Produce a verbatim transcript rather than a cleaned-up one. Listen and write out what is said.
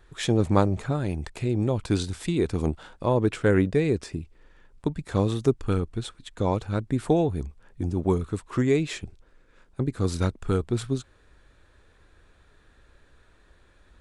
The destruction of mankind came not as the fiat of an arbitrary deity, but because of the purpose which God had before him in the work of creation, and because that purpose was